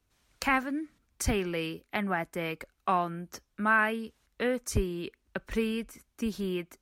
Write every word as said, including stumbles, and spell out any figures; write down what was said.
Cefn teulu enwedig, ond mae y tŷ y pryd 'di hyd